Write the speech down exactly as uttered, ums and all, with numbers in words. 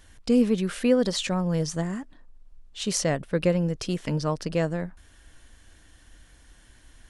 "David, you feel it as strongly as that?" she said, forgetting the tea things altogether.